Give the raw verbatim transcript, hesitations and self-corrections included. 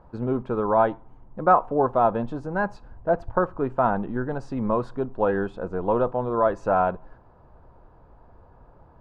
is moved to the right about four or five inches, and that's that's perfectly fine. You're going to see most good players as they load up onto the right side,